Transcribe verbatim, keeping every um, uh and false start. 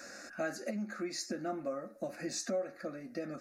has increased the number of historically demographic